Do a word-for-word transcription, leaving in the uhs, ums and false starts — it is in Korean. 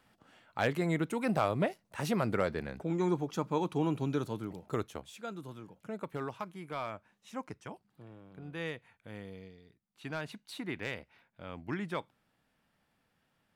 알갱이로 쪼갠 다음에 다시 만들어야 되는. 공정도 복잡하고 돈은 돈대로 더 들고. 그렇죠. 시간도 더 들고. 그러니까 별로 하기가 싫었겠죠. 음. 근데 에, 지난 십칠 일에 어, 물리적